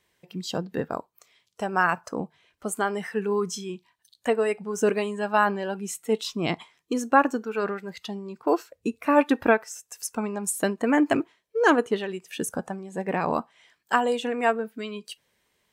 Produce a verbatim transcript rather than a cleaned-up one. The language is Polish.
jakim się odbywał, tematu, poznanych ludzi, tego jak był zorganizowany logistycznie. Jest bardzo dużo różnych czynników i każdy projekt wspominam z sentymentem, nawet jeżeli wszystko tam nie zagrało. Ale jeżeli miałabym wymienić